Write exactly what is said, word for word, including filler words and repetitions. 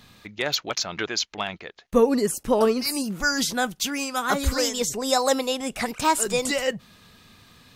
Guess what's under this blanket? Bonus points. A mini version of Dream Island. A previously eliminated contestant. A dead